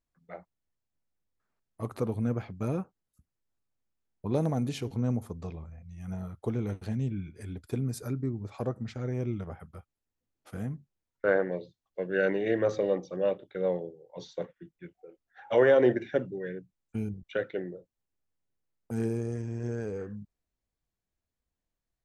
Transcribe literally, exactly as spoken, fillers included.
بحبها. اكتر اغنيه بحبها، والله انا ما عنديش اغنيه مفضله، يعني انا كل الاغاني اللي بتلمس قلبي وبتحرك مشاعري هي اللي بحبها. فاهم؟ فاهم قصدي؟ طب يعني ايه مثلا سمعته كده وأثر فيك جدا، او يعني بتحبه يعني مم. بشكل ما؟ أه